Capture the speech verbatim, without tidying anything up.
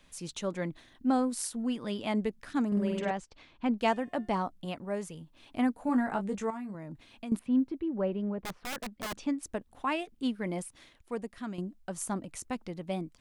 Rosie's children, most sweetly and becomingly dressed, had gathered about Aunt Rosie in a corner of the drawing-room and seemed to be waiting with a sort of intense but quiet eagerness for the coming of some expected event.